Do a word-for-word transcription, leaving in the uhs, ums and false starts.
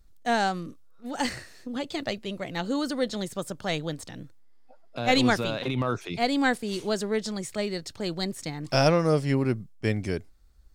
Um, why can't I think right now? Who was originally supposed to play Winston? Uh, Eddie was, Murphy. Uh, Eddie Murphy. Eddie Murphy was originally slated to play Winston. I don't know if he would have been good.